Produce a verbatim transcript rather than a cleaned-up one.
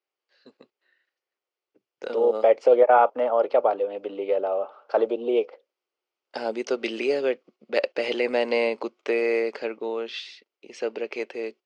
तो तो पेट्स वगैरह आपने और क्या पाले हुए हैं बिल्ली के अलावा? खाली बिल्ली एक? हाँ, अभी तो बिल्ली है, बट पहले मैंने कुत्ते, खरगोश ये सब रखे थे।